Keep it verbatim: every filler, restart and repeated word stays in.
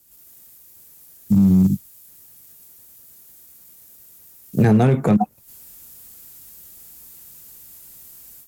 うん。な、なるかな。